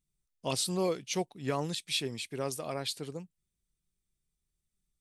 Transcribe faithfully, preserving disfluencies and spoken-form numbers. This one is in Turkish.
Aslında o çok yanlış bir şeymiş. Biraz da araştırdım.